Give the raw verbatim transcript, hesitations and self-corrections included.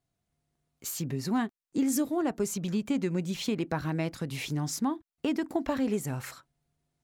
Si besoin, ils auront la possibilité de modifier les paramètres du financement et de comparer les offres.